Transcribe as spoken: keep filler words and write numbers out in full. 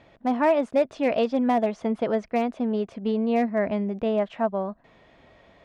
My heart is knit to your aged mother, since it was granted me to be near her in the day of trouble.